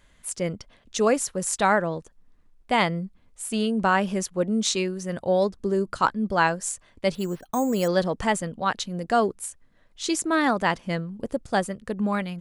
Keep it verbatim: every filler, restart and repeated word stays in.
Joyce was startled. Then, seeing by his wooden shoes and old blue cotton blouse that he was only a little peasant watching the goats, she smiled at him with a pleasant good morning.